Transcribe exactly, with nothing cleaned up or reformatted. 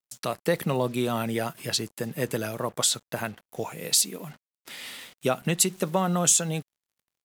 teknologiaan ja, ja sitten Etelä-Euroopassa tähän koheesioon. Ja nyt sitten vaan noissa niin